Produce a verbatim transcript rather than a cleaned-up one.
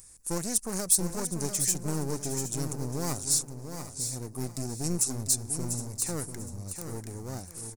For it is perhaps important that you should know what the old gentleman was. He had a great deal of influence in forming the character of my poor dear wife.